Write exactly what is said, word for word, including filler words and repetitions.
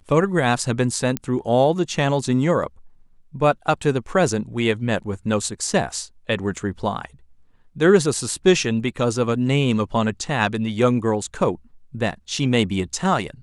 Photographs have been sent through all the channels in Europe, but up to the present we have met with no success, Edwards replied. There is a suspicion because of a name upon a tab in the young girl's coat that she may be Italian.